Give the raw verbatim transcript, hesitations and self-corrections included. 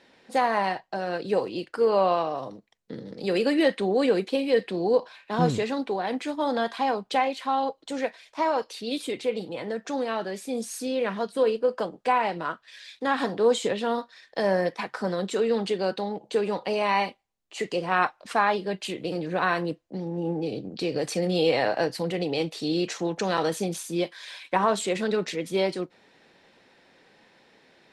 在呃有一个嗯有一个阅读，有一篇阅读，然后嗯学生读完之后呢，他要摘抄，就是他要提取这里面的重要的信息，然后做一个梗概嘛。那很多学生呃他可能就用这个东就用 A I。去给他发一个指令，就说啊，你你你这个，请你呃从这里面提出重要的信息，然后学生就直接就